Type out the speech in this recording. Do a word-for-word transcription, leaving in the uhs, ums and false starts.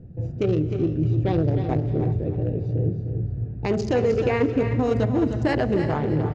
The state would be strangled by police regulations. And so they began to impose a whole set of environmental